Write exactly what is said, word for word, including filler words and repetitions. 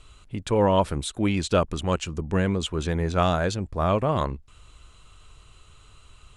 He tore off and squeezed up as much of the brim as was in his eyes and plowed on.